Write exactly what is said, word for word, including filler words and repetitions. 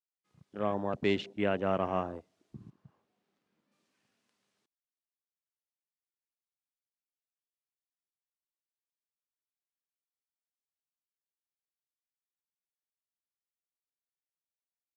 Drama पेश किया जा रहा है।